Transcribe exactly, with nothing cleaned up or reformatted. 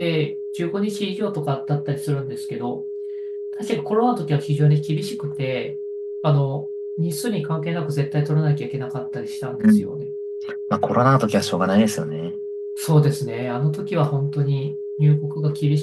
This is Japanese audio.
てじゅうごにち以上とかだったりするんですけど、確かコロナの時は非常に厳しくて、あの、日数に関係なく絶対取らなきゃいけなかったりしたんでうん。すよね。まあコロナの時はしょうがないですよね。そうですね。あの時は本当に入国が厳し